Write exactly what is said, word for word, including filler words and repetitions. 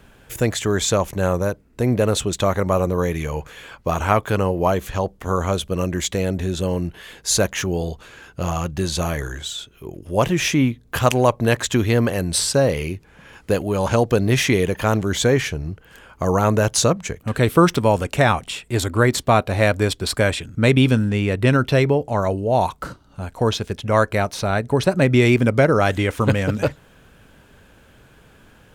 thinks to herself now, that thing Dennis was talking about on the radio, about how can a wife help her husband understand his own sexual uh, desires. What does she cuddle up next to him and say that will help initiate a conversation around that subject? Okay, first of all, the couch is a great spot to have this discussion. Maybe even the uh, dinner table or a walk. Uh, of course, if it's dark outside, of course, that may be even a better idea for men.